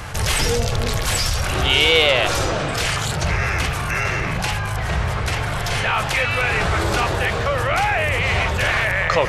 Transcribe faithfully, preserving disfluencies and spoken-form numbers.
Yeah. Now get ready for something crazy.